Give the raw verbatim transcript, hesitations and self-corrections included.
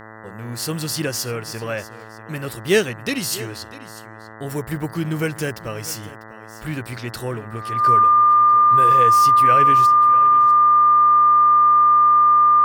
Nous sommes aussi la seule, c'est vrai, mais notre bière est délicieuse. On voit plus beaucoup de nouvelles têtes par ici, plus depuis que les trolls ont bloqué le col. Mais si tu arrivais juste...